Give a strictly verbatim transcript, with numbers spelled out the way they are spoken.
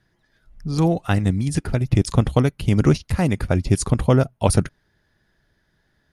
So eine miese Qualitätskontrolle käme durch keine Qualitätskontrolle außer